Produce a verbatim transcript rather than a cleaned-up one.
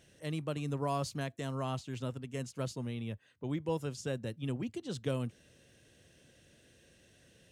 anybody in the Raw, SmackDown rosters, nothing against WrestleMania, but we both have said that, you know, we could just go and